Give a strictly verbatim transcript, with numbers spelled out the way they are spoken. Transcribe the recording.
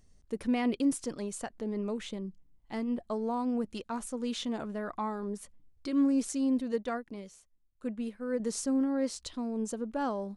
The command instantly set them in motion, and, along with the oscillation of their arms, dimly seen through the darkness, could be heard the sonorous tones of a bell